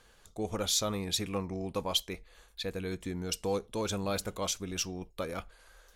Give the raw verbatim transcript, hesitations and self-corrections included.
kohdassa, niin silloin luultavasti sieltä löytyy myös to- toisenlaista kasvillisuutta ja